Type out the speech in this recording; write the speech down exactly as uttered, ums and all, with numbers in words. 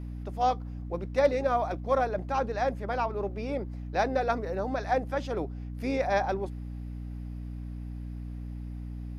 اتفاق، وبالتالي هنا الكرة لم تعد الآن في ملعب الأوروبيين، لأن هم الآن فشلوا في الوصول